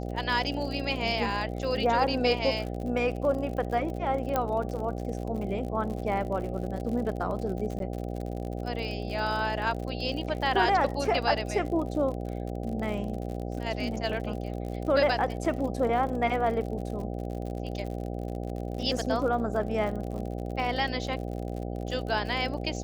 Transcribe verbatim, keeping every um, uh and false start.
अनारी मूवी में है यार, चोरी यार चोरी में है। मेरे को नहीं पता है यार ये अवार्ड्स अवार्ड्स किसको मिले, कौन क्या है बॉलीवुड में, तुम्हें बताओ जल्दी से। अरे यार आपको ये नहीं पता राज कपूर के बारे में? अच्छे पूछो। नहीं अरे चलो ठीक है, थोड़े अच्छे पूछो यार, नए वाले पूछो। ठीक है ये बताओ, थोड़ा मजा भी आया मेरे को। पहला नशा जो गाना है वो किस